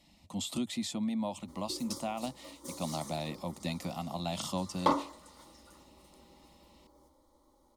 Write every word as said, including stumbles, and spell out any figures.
constructies zo min mogelijk belasting betalen. Je kan daarbij ook denken aan allerlei grote